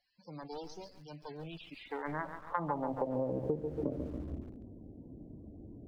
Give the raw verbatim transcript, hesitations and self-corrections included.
Insomma, Dose, gli antagonisti scena, fondamentalmente